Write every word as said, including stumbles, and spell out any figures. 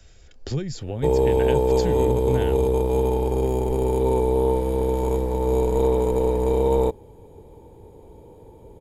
Place white in F two now.